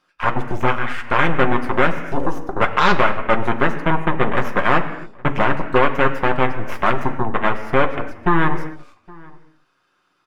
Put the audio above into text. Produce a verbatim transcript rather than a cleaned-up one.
habe ich die Sarah Stein bei mir zu Gast. Sie ist oder arbeitet beim Südwestrundfunk im S W R und leitet dort seit zwanzig zwanzig den Bereich Search Experience.